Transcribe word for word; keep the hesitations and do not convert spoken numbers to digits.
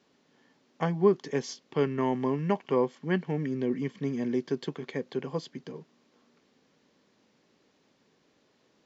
I worked as per normal knocked off went home in the evening and later took a cab to the hospital